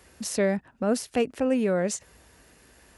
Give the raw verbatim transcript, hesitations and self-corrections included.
Sir, most faithfully yours,